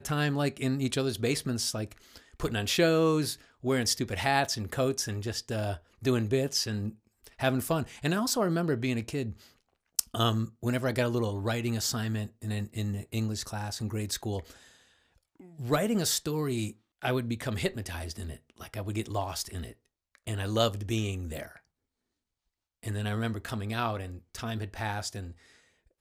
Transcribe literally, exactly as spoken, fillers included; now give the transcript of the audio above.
time like in each other's basements, like putting on shows, wearing stupid hats and coats and just uh, doing bits and having fun. And I also remember being a kid, um, whenever I got a little writing assignment in an in English class in grade school, writing a story, I would become hypnotized in it. Like I would get lost in it. And I loved being there. And then I remember coming out and time had passed and